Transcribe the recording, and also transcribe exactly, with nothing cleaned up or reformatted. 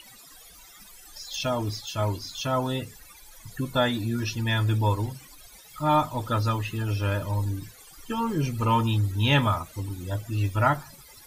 Strzały, strzały, strzały. Tutaj już nie miałem wyboru, a okazało się, że on, on już broni nie ma. To był jakiś wrak